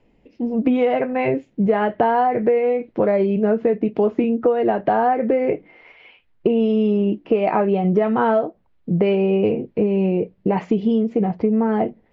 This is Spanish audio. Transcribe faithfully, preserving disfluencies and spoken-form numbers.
Un viernes ya tarde, por ahí no sé, tipo cinco de la tarde, y que habían llamado de eh, la Sijín, si no estoy mal,